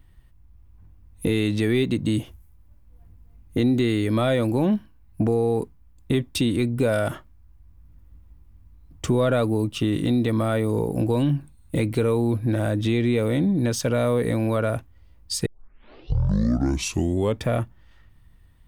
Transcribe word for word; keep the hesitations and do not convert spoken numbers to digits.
e jeewedidi. Innde maayo ngon bo ifti igga tuuwaraagoke innde maayo ngon e Giraw Najeriya Nasarawa en wara sey wuro Sowata.